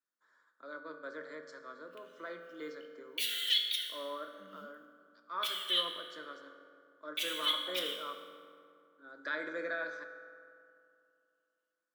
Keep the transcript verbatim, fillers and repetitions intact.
अगर आपका बजट है अच्छा खासा तो फ़्लाइट ले सकते हो और अ, आ सकते हो आप अच्छा खासा और फिर वहाँ पे आप अ, गाइड वगैरह